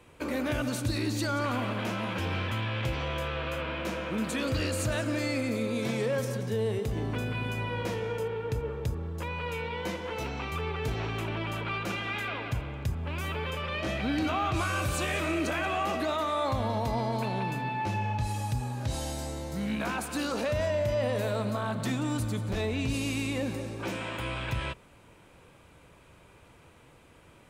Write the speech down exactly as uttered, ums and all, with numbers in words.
Looking at the station until they said me yesterday. And all my savings have all gone, and I still have my dues to pay.